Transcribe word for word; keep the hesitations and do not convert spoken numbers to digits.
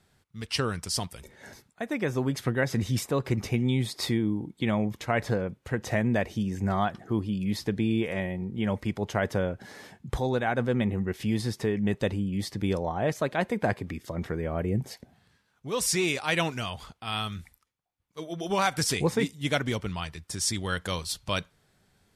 mature into something. I think as the weeks progress and he still continues to, you know, try to pretend that he's not who he used to be, and, you know, people try to pull it out of him and he refuses to admit that he used to be Elias, like, I think that could be fun for the audience. We'll see. I don't know. Um, we'll have to see. We'll see. You, you got to be open-minded to see where it goes. But